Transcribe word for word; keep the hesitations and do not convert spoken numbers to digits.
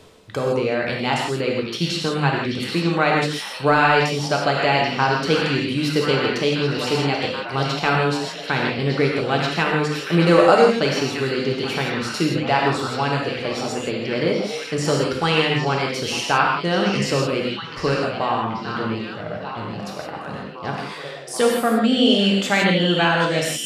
go there, and that's where they would teach them how to do the Freedom Riders rides and stuff like that, and how to take the abuse that they would take when they're sitting at the lunch counters, trying to integrate the lunch counters. I mean, there were other places where they did the trainings too, but that was one of the places that they did it. And so the Klan wanted to stop them, and so they put a bomb underneath there, and that's what happened. Yeah. So for me, trying to move out of this